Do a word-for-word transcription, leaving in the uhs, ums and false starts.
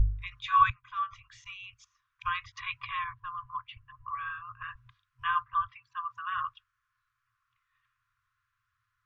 enjoying planting seeds, trying to take care of them and watching them grow, and now planting some of them out.